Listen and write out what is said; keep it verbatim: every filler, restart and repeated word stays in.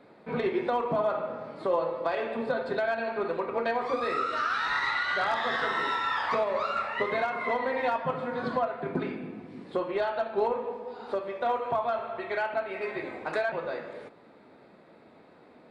Without power. So wire చూసా చిన్నగానే ఉంటుంది, ముట్టుకుంటే ఏమొస్తుంది, షాక్ వస్తుంది. So so there are so many opportunities for triple E. So we are the core. So without power we cannot run anything. అంతేనా పోతాయి.